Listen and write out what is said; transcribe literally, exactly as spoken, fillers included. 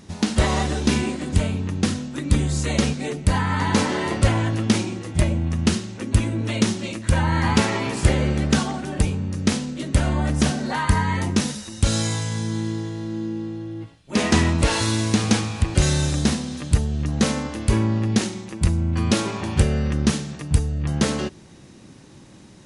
That'll be the day when you say goodbye. That'll be the day when you make me cry. You say you're gonna leave, you know it's a lie. When I die.